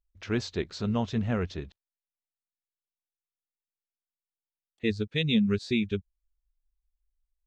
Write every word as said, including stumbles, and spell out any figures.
characteristics are not inherited. His opinion received a